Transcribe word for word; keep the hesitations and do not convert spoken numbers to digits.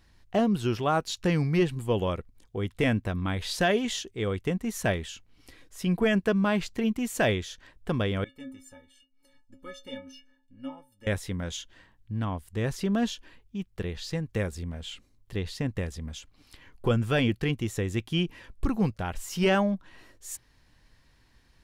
Ambos os lados têm o mesmo valor. oitenta mais seis é oitenta e seis. cinquenta mais trinta e seis também é oitenta e seis. Depois temos nove décimas. nove décimas e três centésimas. três centésimas. Quando vem o trinta e seis aqui, perguntar se é um...